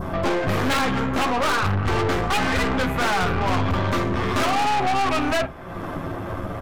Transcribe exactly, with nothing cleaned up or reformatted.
Now you come around, I'm dignified, woman. Don't wanna let